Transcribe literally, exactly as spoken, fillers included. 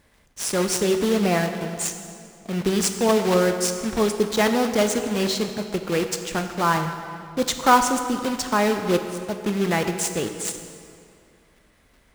So say the Americans, and these four words compose the general designation of the Great Trunk Line, which crosses the entire width of the United States.